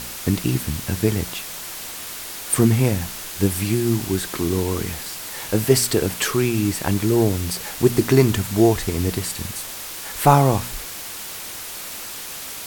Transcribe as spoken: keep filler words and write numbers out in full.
and even a village. From here, the view was glorious, a vista of trees and lawns with the glint of water in the distance. Far off,